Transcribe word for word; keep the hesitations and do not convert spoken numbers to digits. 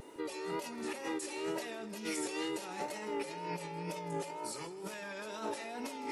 Und hätte er nicht gehalten, so wäre er nie